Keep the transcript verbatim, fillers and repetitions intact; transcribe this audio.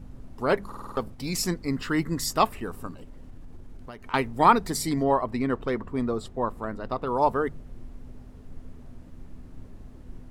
bread of decent, intriguing stuff here for me. Like, I wanted to see more of the interplay between those four friends. I thought they were all very